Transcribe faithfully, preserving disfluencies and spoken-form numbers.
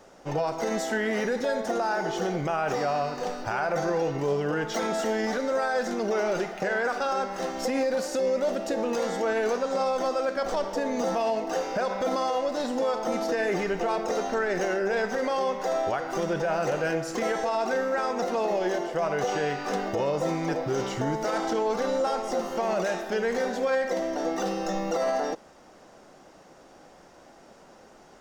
Watling Street, a gentle Irishman, mighty odd, had a brogue both rich and sweet, in the rise in the world he carried a heart. See it a son of a Tibbler's way, with the love of the liquor pot him was born. Help him on with his work each day, he'd a drop of the crater every morn. Whack for the dana, dance to your partner, round the floor you trot or shake. Wasn't it the truth I told you? Lots of fun at Finnegan's Wake.